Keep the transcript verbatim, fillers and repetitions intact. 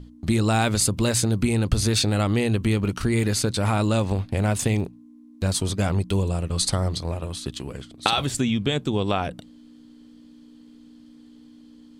be alive. It's a blessing to be in the position that I'm in, to be able to create at such a high level. And I think that's what's got me through a lot of those times, a lot of those situations. So. Obviously, you've been through a lot.